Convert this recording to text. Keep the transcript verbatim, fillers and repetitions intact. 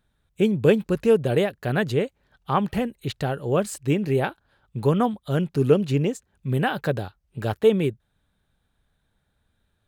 ᱤᱧ ᱵᱟᱹᱧ ᱯᱟᱹᱛᱭᱟᱹᱣ ᱫᱟᱲᱮᱭᱟᱜ ᱠᱟᱱᱟ ᱡᱮ ᱟᱢ ᱴᱷᱮᱱ ᱥᱴᱟᱨ ᱳᱣᱟᱨᱥ ᱫᱤᱱ ᱨᱮᱭᱟᱜ ᱜᱚᱱᱚᱝ ᱟᱱ ᱛᱩᱞᱟᱹᱢ ᱡᱤᱱᱤᱥ ᱢᱮᱱᱟᱜ ᱟᱠᱟᱫᱟ ᱾ (ᱜᱟᱛᱮ ᱢᱤᱫ)